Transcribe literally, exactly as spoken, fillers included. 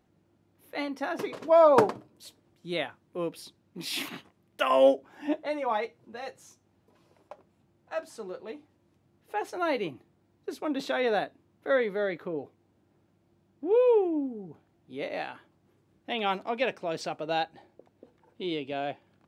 Fantastic. Whoa. Yeah. Oops. Oh. Anyway, that's absolutely fascinating. Just wanted to show you that. Very, very cool. Woo. Yeah. Hang on. I'll get a close-up of that. Here you go.